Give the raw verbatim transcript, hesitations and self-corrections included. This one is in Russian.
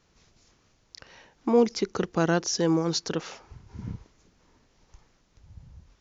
мультик корпорация монстров